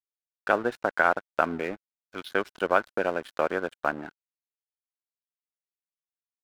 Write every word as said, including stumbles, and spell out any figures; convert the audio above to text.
Cal destacar, també, els seus treballs per a la història d'Espanya.